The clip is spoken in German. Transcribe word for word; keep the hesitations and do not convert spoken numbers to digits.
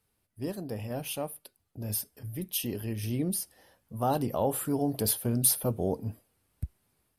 Während der Herrschaft des Vichy-Regimes war die Aufführung des Films verboten.